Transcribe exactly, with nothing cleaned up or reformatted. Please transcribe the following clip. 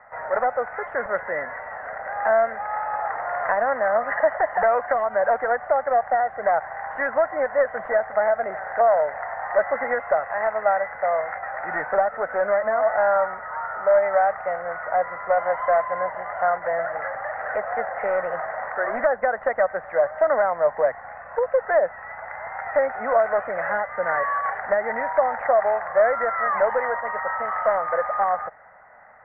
What about those pictures we're seeing? Um, I don't know. No comment. Okay, let's talk about fashion now. She was looking at this and she asked if I have any skulls. Let's look at your stuff. I have a lot of skulls. You do? So that's what's in right now? Um, Lori Rodkin. I just love her stuff. And this is Tom Benz. It's just pretty. Pretty. You guys got to check out this dress. Turn around real quick. Look at this. Pink, you are looking hot tonight. Now, your new song, Trouble, very different. Nobody would think it's a Pink song, but it's awesome.